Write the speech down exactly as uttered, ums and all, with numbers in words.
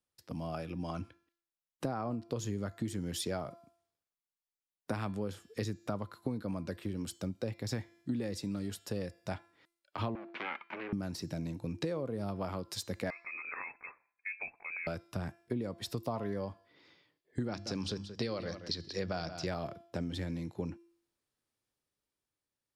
maailmaan? Tämä on tosi hyvä kysymys ja tähän voisi esittää vaikka kuinka monta kysymystä, mutta ehkä se yleisin on just se, että haluatko enemmän sitä niin kuin teoriaa vai haluatko sitä käyttää? Että yliopisto tarjoaa hyvät semmoiset teoreettiset eväät ja tämmöisiä niin kuin